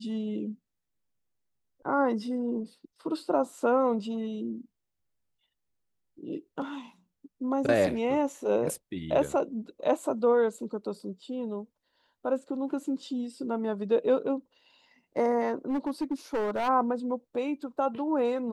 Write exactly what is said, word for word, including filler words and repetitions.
de ai, de frustração, de de ai, mas assim, Certo, essa respira. essa essa dor, assim, que eu tô sentindo, parece que eu nunca senti isso na minha vida. Eu eu, eh, não consigo chorar, mas meu peito tá doendo.